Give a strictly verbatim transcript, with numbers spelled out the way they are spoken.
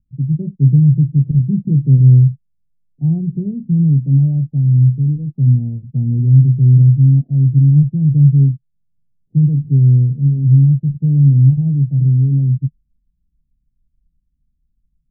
Chiquitos pues hemos hecho ejercicio, pero antes no me lo tomaba tan en serio como cuando ya empecé a ir al, gimna- al gimnasio, entonces siento que en el gimnasio fue donde más desarrollé la disciplina